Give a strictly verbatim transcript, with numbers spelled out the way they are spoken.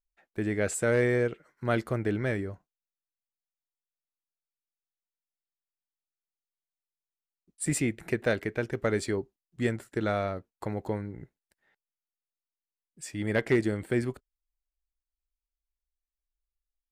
¿Te llegaste a ver Malcolm del medio? Sí, sí, ¿qué tal? ¿Qué tal te pareció viéndotela como con... Sí, mira que yo en Facebook,